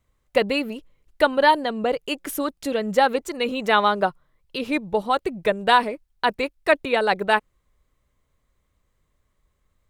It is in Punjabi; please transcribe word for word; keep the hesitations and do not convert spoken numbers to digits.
ਕਦੇ ਵੀ ਕਮਰਾ ਨੰਬਰ ਇੱਕ ਸੌ ਚੁਰੰਜਾ ਵਿੱਚ ਨਹੀਂ ਜਾਵਾਂਗਾ। ਇਹ ਬਹੁਤ ਗੰਦਾ ਹੈ ਅਤੇ ਘਟੀਆ ਲੱਗਦਾ ਹੈ।